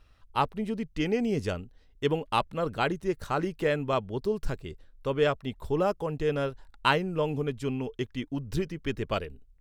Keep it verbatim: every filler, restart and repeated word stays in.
আপনি যদি টেনে নিয়ে যান এবং আপনার গাড়িতে খালি ক্যান বা বোতল থাকে, তবে আপনি খোলা কন্টেইনার আইন লঙ্ঘনের জন্য একটি উদ্ধৃতি পেতে পারেন।